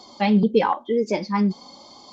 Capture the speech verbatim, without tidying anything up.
转仪表，就是检查你